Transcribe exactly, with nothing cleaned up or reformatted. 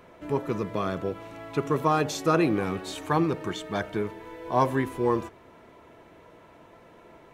book of the Bible to provide study notes from the perspective of Reformed